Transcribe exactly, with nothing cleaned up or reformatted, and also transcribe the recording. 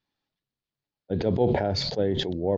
A double pass play to Warburton.